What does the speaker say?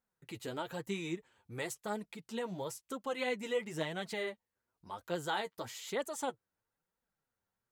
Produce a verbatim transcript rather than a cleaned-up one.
किचनाखातीर मेस्तान कितले मस्त पर्याय दिले डिझायनाचे! म्हाका जाय तश्शेच आसात.